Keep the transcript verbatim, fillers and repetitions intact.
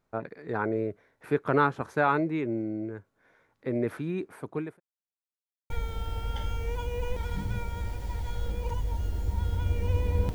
يعني في قناعة شخصية عندي إن إن في في كل ف